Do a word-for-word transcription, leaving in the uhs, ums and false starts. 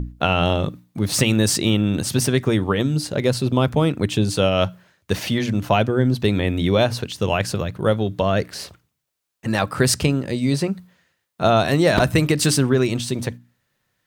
Uh, we've seen this in specifically rims, I guess was my point, which is uh, the Fusion fiber rims being made in the U S, which the likes of like Revel Bikes and now Chris King are using. Uh, and yeah, I think it's just a really interesting te-